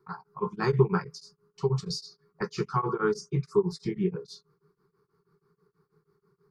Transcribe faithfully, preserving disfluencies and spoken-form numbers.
of label mate Tortoise at Chicago's Idful Studios.